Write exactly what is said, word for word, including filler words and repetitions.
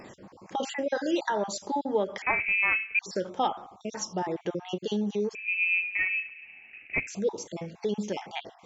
Fortunately, our school will support us by donating used books and things like that.